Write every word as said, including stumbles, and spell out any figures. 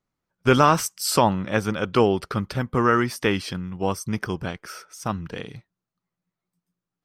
The last song as an adult contemporary station was Nickelback's "Someday".